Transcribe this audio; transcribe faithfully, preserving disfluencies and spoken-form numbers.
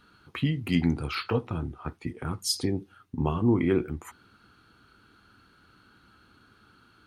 Therapie gegen das Stottern hat die Ärztin Manuel empfohlen.